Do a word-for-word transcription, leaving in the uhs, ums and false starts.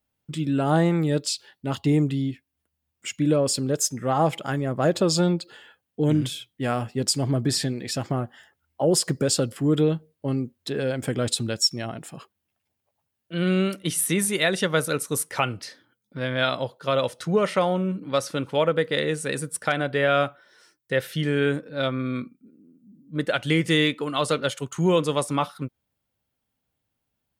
die Line jetzt, nachdem die Spieler aus dem letzten Draft ein Jahr weiter sind und mhm. ja, jetzt noch mal ein bisschen, ich sag mal, ausgebessert wurde und äh, im Vergleich zum letzten Jahr einfach? Ich sehe sie ehrlicherweise als riskant. Wenn wir auch gerade auf Tua schauen, was für ein Quarterback er ist, er ist jetzt keiner, der, der viel ähm, mit Athletik und außerhalb der Struktur und sowas macht.